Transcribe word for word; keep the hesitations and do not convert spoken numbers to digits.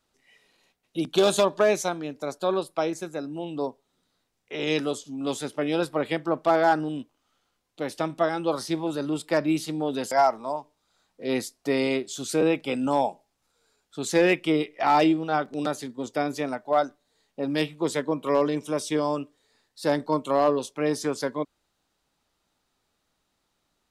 Y qué sorpresa, mientras todos los países del mundo, eh, los, los españoles, por ejemplo, pagan un, pues están pagando recibos de luz carísimos de sacar, ¿no? Este, sucede que no. Sucede que hay una, una circunstancia en la cual en México se ha controlado la inflación, se han controlado los precios, se ha controlado